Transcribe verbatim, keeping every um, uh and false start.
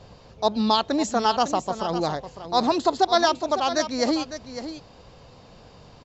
अब मातमी सन्नाटा सा पसरा हुआ है। अब हम सबसे पहले आपको बता दें कि यही